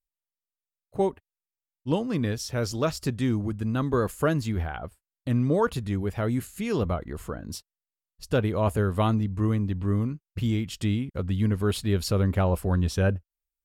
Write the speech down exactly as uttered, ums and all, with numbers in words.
Quote, loneliness has less to do with the number of friends you have and more to do with how you feel about your friends. Study author Van de Bruyn de Bruyn, P H D of the University of Southern California, said,